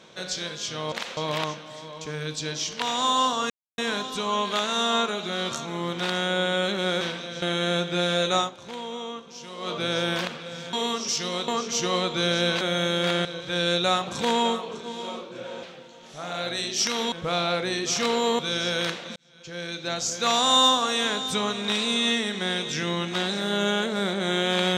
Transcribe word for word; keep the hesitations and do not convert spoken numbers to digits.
چشام که چشمای تو غرق خونه، دلم خون شده خون شده شده دلم خون پریشون پریشونه که دستای تو نیمه جونه.